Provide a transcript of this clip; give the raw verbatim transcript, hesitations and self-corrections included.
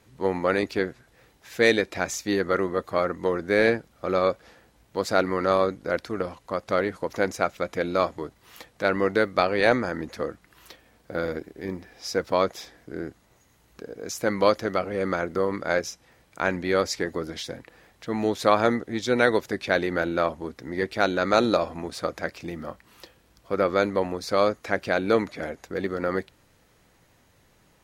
به عنوان اینکه فعل تسویه بر او به کار برده. حالا مسلمان ها در طول تاریخ گفتن صفوت الله بود، در مورد بقیه هم همینطور. این صفات استنباط بقیه مردم از انبیاست که گذاشتن. چون موسی هم هیچ جا نگفته کلیم الله بود، میگه کلم الله موسی تکلیما. خداوند با موسی تکلم کرد ولی به نام